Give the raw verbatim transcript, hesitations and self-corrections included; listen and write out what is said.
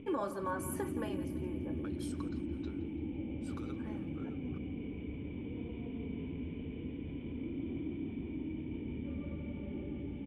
Değil mi o zaman? Sırf meyve suyuyla. Ay su kadın tabii. Su kadın evet. Böyle olur.